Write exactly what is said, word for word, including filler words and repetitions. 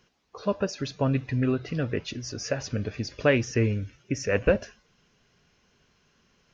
Klopas responded to Milutinovic's assessment of his play saying, He said that?